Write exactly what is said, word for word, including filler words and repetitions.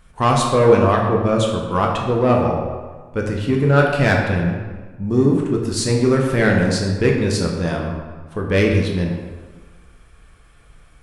Crossbow and arquebus were brought to the level, but the Huguenot captain, moved with the singular fairness and bigness of them, forbade his men